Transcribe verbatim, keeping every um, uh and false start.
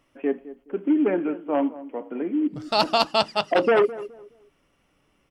I said, could we learn this song properly? Okay.